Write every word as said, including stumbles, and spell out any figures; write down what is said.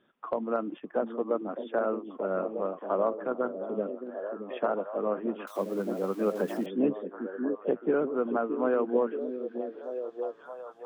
کاملا شکست خوردن، از شهر فرار کردن. در شهر فرار هیچ قابل نگرانی و تشویش نیست. احتیاط به مردم یا باش